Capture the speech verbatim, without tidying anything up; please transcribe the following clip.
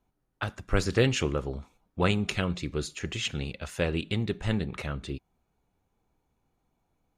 At the presidential level, Wayne County was traditionally a fairly independent county.